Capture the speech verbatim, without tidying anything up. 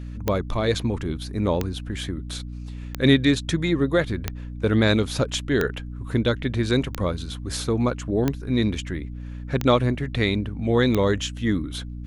by pious motives in all his pursuits, and it is to be regretted that a man of such spirit, who conducted his enterprises with so much warmth and industry, had not entertained more enlarged views,